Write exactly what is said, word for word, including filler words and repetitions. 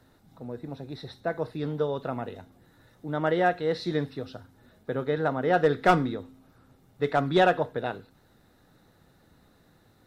Como decimos aquí, se está cociendo otra marea. Una marea que es silenciosa, pero que es la marea del cambio, de cambiar a Cospedal.